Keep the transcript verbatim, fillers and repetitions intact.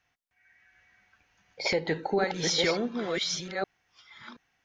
Cette coalition oscille